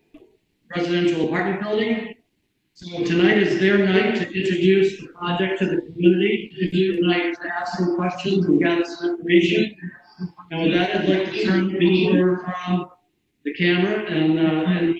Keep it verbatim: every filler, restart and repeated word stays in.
residential apartment building. So tonight is their night to introduce the project to the community, to introduce tonight to ask some questions and gather some information. And with that, I'd like to turn the meeting over from the camera and, uh, and